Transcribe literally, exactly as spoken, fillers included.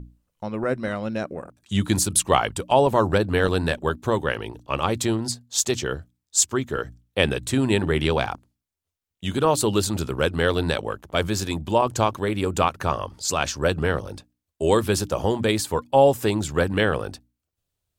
on the Red Maryland Network. You can subscribe to all of our Red Maryland Network programming on iTunes, Stitcher, Spreaker, and the TuneIn Radio app. You can also listen to the Red Maryland Network by visiting blogtalkradio.com slash Red Maryland or visit the home base for all things Red Maryland,